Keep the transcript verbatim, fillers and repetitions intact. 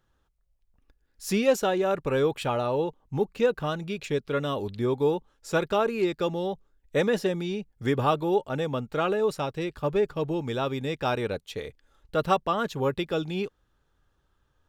CSIR પ્રયોગશાળાઓ મુખ્ય ખાનગી ક્ષેત્રના ઉદ્યોગો, સરકારી એકમો, એમએસએમઈ વિભાગો અને મંત્રાલયો સાથે ખભેખભો મિલાવીને કાર્યરત છે તથા પાંચ વર્ટિકલની